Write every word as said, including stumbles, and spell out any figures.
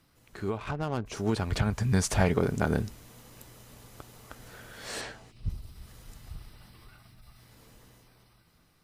그거 하나만 주구장창 듣는 스타일이거든 나는.